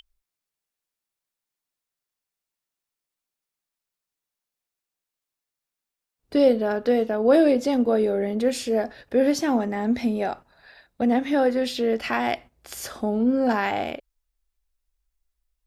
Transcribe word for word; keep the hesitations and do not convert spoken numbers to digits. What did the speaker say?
对的，对的，我有也见过有人就是，比如说像我男朋友，我男朋友就是他从来